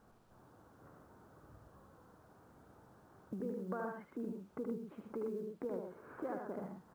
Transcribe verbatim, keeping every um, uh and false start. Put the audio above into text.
би два си три четыре пять пятое